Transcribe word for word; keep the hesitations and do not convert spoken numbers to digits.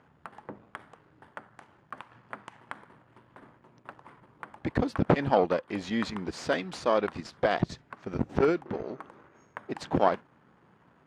Because the pen holder is using the same side of his bat for the third ball, it's quite